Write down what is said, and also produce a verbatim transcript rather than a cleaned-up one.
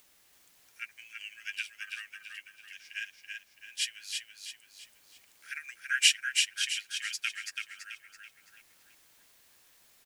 She was, she was, she was, she was, I don't know what her, she, her, she, she was, she was, she was,